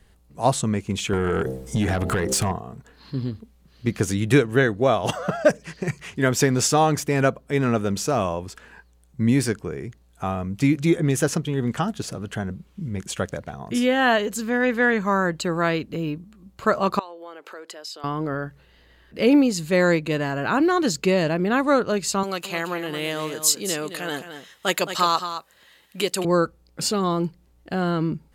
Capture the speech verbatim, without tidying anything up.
also making sure you have a great song. Mm-hmm. Because you do it very well. You know what I'm saying? The songs stand up in and of themselves musically. Um, do you, do you, I mean, is that something you're even conscious of, of trying to make strike that balance? Yeah, it's very, very hard to write a, pro, I'll call one a protest song, or Amy's very good at it. I'm not as good. I mean, I wrote like a song like Hammer and a Nail that's, you know, kind of like a like pop, a pop get to work song. Um,